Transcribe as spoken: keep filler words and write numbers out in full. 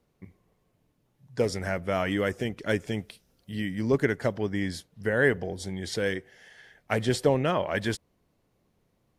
doesn't have value. I think I think you, you look at a couple of these variables and you say, I just don't know. I just